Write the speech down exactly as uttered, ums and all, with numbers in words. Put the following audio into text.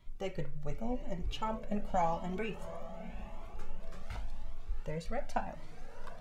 They could wiggle and chomp and crawl and breathe. There's Reptile.